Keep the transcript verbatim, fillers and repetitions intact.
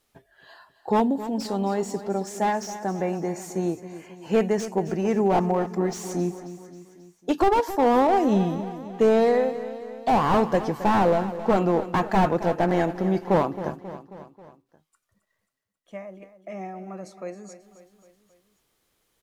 Como funcionou esse processo também desse redescobrir o amor por si? E como foi ter... É alta que fala? Quando acaba o tratamento, me conta. Kelly, é uma das coisas